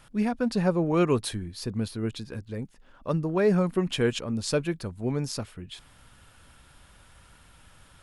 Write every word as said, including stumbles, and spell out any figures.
"We happen to have a word or two," said Mister Richards at length, "on the way home from church on the subject of women's suffrage."